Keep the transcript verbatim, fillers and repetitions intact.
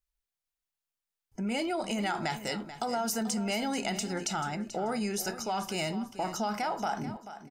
The manual in-out method allows them to manually enter their time or use the clock in or clock out button.